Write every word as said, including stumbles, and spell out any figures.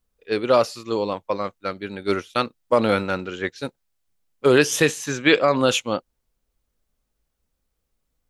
e, bir rahatsızlığı olan falan filan birini görürsen bana yönlendireceksin. Öyle sessiz bir anlaşma.